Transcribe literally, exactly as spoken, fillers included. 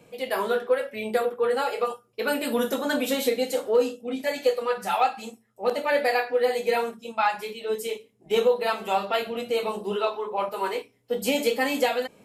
এটা ডাউনলোড করে print out করে দাও। এবং এবং একটি গুরুত্বপূর্ণ বিষয় সেটি হচ্ছে ওই কুড়ি তারিখে তোমার যাওয়ার দিন হতে পারে ব্যারাকপুর র্যালি গ্রাউন্ড কিংবা যেটি রয়েছে দেবগ্রাম জলপাইগুড়িতে এবং দুর্গাপুর বর্তমানে, তো যে যেখানেই যাবে না